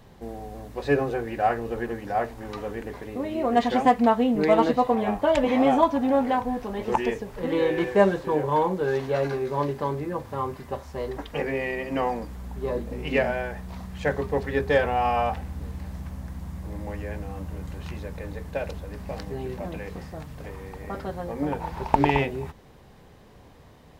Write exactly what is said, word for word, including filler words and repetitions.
Vous passez dans un village, vous avez le village, vous avez les prairies. Oui, on a cherché Sainte-Marie, oui, pendant je ne sais pas combien de temps, il y avait des voilà. maisons tout du long de la route, on a été stressés. Les, les fermes sont grandes, il y a une grande étendue, enfin une petite parcelle. Eh bien non, il y a, il y a, chaque propriétaire a en moyenne de six à quinze hectares, ça dépend, c'est pas très, très, très, très, très, très, très, très, très, très, très, très,